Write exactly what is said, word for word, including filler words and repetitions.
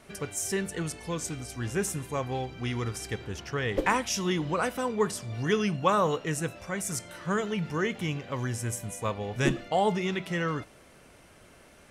but since it was close to this resistance level, we would have skipped this trade. Actually, what I found works really well is if price is currently breaking a resistance level, then all the indicator